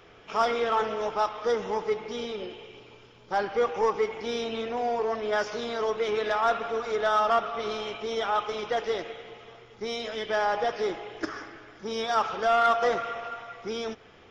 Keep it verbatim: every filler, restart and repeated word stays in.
خيرا نفقهه في الدين، فالفقه في الدين نور يسير به العبد إلى ربه في عقيدته، في عبادته، في أخلاقه، في